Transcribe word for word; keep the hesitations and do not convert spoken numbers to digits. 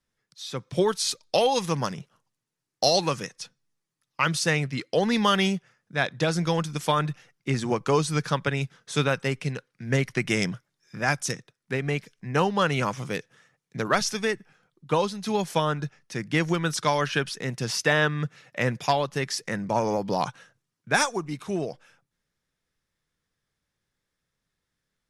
supports all of the money, all of it. I'm saying the only money that doesn't go into the fund is what goes to the company so that they can make the game. That's it. They make no money off of it. And the rest of it goes into a fund to give women scholarships into STEM and politics and blah, blah, blah, blah. That would be cool.